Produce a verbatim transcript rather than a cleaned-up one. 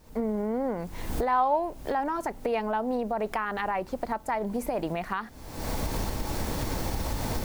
อืมแล้วแล้วนอกจากเตียงแล้วมีบริการอะไรที่ประทับใจเป็นพิเศษอีกไหมคะ